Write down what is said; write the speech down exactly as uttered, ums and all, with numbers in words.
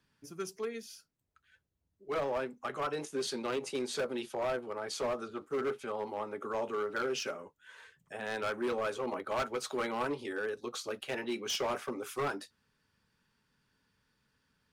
into this, please? Well, I, I got into this in nineteen seventy-five when I saw the Zapruder film on the Geraldo Rivera show. And I realized, oh my God, what's going on here? It looks like Kennedy was shot from the front.